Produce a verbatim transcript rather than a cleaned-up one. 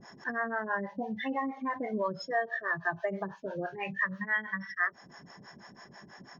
อ่า คงให้ได้แค่เป็น voucher ค่ะ กับเป็นบัตรส่วนลดในครั้งหน้านะคะ